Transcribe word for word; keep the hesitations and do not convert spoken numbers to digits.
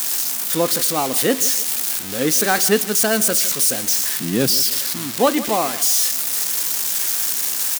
Klokslag twaalf hit. Luisteraars hit met zesenzestig procent. Yes. Body Parts.